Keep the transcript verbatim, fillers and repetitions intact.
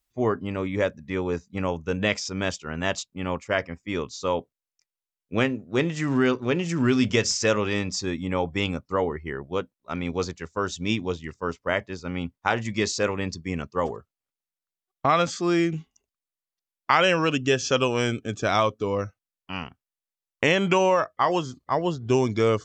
sport, you know, you have to deal with, you know, the next semester, and that's, you know, track and field. So when when did you real when did you really get settled into, you know, being a thrower here? What I mean, was it your first meet? Was it your first practice? I mean, how did you get settled into being a thrower? Honestly, I didn't really get settled in into outdoor. Mm. Indoor, I was I was doing good